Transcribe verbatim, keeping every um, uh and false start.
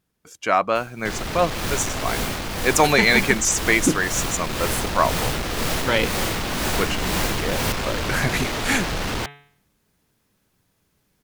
with Jabba, and they're just like, well, this is fine. It's only Anakin's space racism that's the problem. Right. Which, yeah, but, I mean...